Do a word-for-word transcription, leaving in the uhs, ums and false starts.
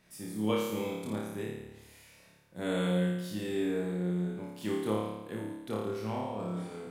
ses ouvrages selon Thomas Day, euh, qui, est, euh, donc, qui est auteur, est auteur de genre, euh,